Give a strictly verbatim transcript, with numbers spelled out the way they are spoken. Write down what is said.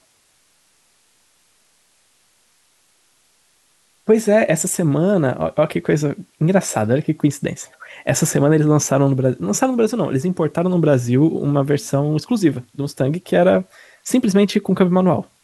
Pois é, essa semana, ó, ó que coisa engraçada, olha que coincidência. Essa semana eles lançaram no Brasil, lançaram no Brasil não, eles importaram no Brasil uma versão exclusiva do Mustang que era simplesmente com câmbio manual.